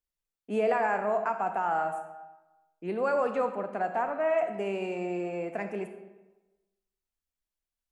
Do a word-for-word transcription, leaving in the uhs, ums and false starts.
y él agarró a patadas. Y luego yo, por tratar de, de tranquilizar